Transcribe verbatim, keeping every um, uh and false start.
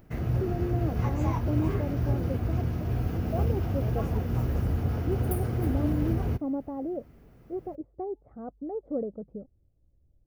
क्षमताले एउटा स्थायी छाप नै छोडेको थियो।